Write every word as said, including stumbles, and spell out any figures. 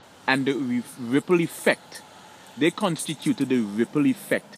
and the ripple effect. They constituted the ripple effect